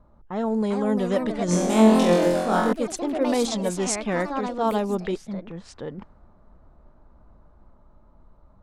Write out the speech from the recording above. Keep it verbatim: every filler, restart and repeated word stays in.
I only I learned only of it because the manager who gets information of this character thought I would be interested.